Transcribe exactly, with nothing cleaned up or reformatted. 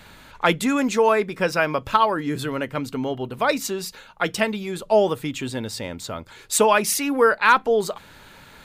I do enjoy, because I'm a power user when it comes to mobile devices, I tend to use all the features in a Samsung. So I see where Apple's